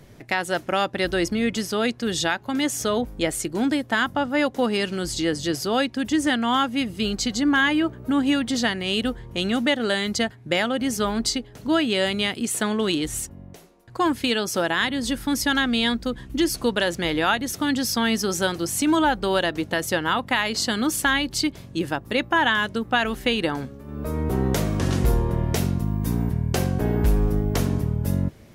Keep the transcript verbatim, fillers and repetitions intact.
A Casa Própria dois mil e dezoito já começou e a segunda etapa vai ocorrer nos dias dezoito, dezenove e vinte de maio no Rio de Janeiro, em Uberlândia, Belo Horizonte, Goiânia e São Luís. Confira os horários de funcionamento, descubra as melhores condições usando o simulador habitacional Caixa no site e vá preparado para o feirão.